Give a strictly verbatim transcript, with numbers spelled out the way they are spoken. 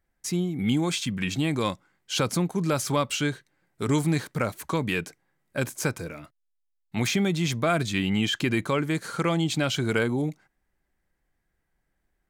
miłości bliźniego, szacunku dla słabszych, równych praw kobiet, et cetera. Musimy dziś bardziej niż kiedykolwiek chronić naszych reguł